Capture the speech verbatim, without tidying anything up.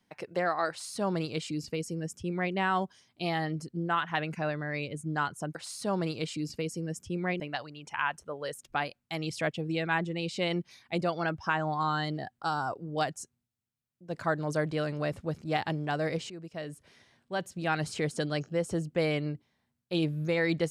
There are so many issues facing this team right now, and not having Kyler Murray is not something. There's so many issues facing this team right now that we need to add to the list by any stretch of the imagination. I don't want to pile on uh, what the Cardinals are dealing with with yet another issue, because let's be honest, Kirsten, like this has been a very dis-